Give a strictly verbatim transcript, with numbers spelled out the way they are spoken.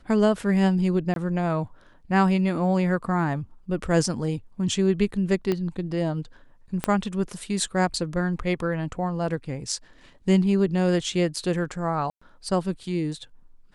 Her love for him he would never know. Now he knew only her crime, but presently, when she would be convicted and condemned, confronted with the few scraps of burned paper in a torn letter case, then he would know that she had stood her trial, self-accused,